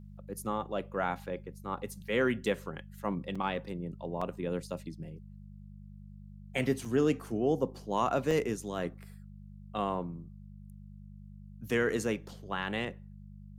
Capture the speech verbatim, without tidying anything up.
It's not like graphic. It's not, it's very different from, in my opinion, a lot of the other stuff he's made. And it's really cool. The plot of it is like, um, there is a planet